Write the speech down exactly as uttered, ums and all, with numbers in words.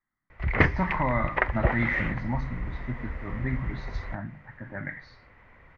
Stocker notation is mostly restricted to linguists and academics.